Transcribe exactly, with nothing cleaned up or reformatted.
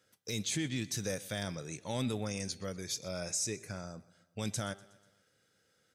in tribute to that family on the Wayans Brothers uh, sitcom one time.